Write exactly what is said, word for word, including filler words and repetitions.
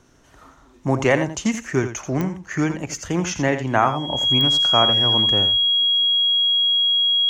Moderne Tiefkühltruhen kühlen extrem schnell die Nahrung auf Minusgrade herunter.